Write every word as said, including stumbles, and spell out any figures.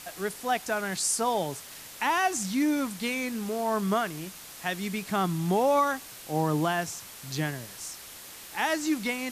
reflect on our souls. As you've gained more money, have you become more or less generous? As you've gained